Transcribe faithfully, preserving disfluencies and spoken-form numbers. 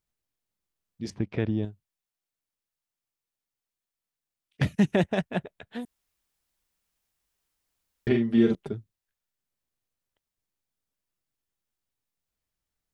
Destacaria. Reinvierto.